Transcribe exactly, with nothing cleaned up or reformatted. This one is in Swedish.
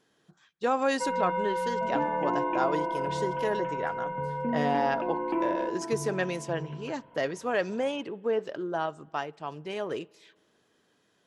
Jag var ju såklart nyfiken på detta och gick in och kikade lite grann. Eh, och eh, ska vi se om jag minns vad den heter. Visst var det Made with Love by Tom Daley.